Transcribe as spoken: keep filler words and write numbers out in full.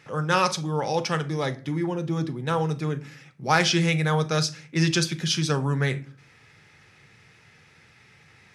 or not. So we were all trying to be like, do we want to do it? Do we not want to do it? Why is she hanging out with us? Is it just because she's our roommate?